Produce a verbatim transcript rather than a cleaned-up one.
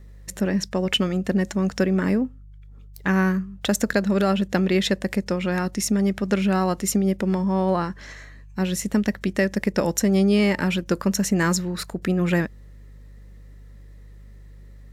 ktoré spoločnom internetovom, ktorý majú. A častokrát hovorila, že tam riešia takéto, že a ty si ma nepodržal a ty si mi nepomohol a, a že si tam tak pýtajú takéto ocenenie a že dokonca si názvú skupinu, že